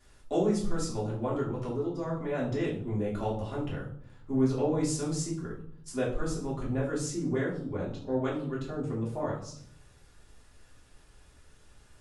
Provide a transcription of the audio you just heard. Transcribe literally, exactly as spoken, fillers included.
Always Percival had wondered what the little dark man did whom they called the Hunter, who was always so secret, so that Percival could never see where he went or when he returned from the forest.